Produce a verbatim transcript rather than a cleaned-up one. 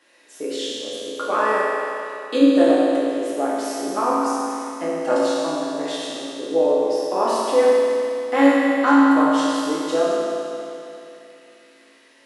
Fish was required, interrupted his wife's remarks and touched on the question of the war with Austria, and unconsciously jumped